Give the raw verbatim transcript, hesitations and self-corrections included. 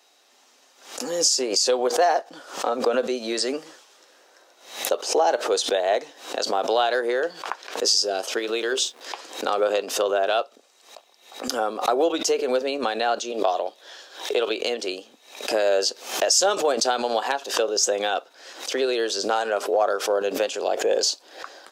Let's see, so with that, I'm going to be using the platypus bag as my bladder here. This is uh, three liters, and I'll go ahead and fill that up. Um, I will be taking with me my Nalgene bottle. It'll be empty, because at some point in time, I'm going to have to fill this thing up. Three liters is not enough water for an adventure like this.